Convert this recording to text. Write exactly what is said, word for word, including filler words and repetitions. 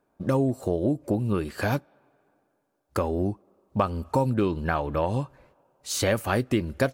đau khổ của người khác, cậu bằng con đường nào đó sẽ phải tìm cách